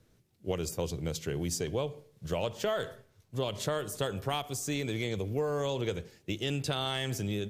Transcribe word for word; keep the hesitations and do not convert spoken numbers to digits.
What is Fellowship of the Mystery? We say, well, draw a chart. Draw a chart starting prophecy in the beginning of the world. We got the, the end times, and you